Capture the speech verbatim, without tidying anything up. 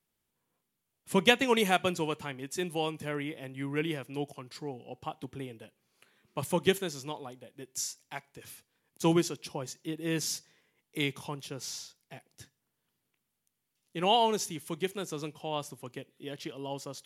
Forgetting only happens over time. It's involuntary and you really have no control or part to play in that. But forgiveness is not like that. It's active. It's always a choice. It is a conscious act. In all honesty, forgiveness doesn't call us to forget. It actually allows us